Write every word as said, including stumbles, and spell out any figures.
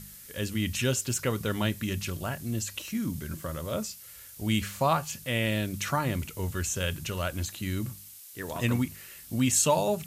as we just discovered there might be a gelatinous cube in front of us. We fought and triumphed over said gelatinous cube. You're welcome. And we, we solved